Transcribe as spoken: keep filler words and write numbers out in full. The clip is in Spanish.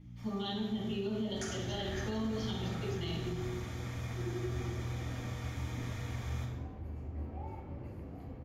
Humanos nativos de la selva del Congo son los pigmeos.